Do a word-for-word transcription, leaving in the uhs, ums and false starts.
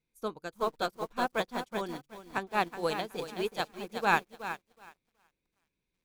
ส่งผลกระทบต่อสุขภาพประชาชนทั้งการป่วยและเสียชีวิตจากภัยพิบัติ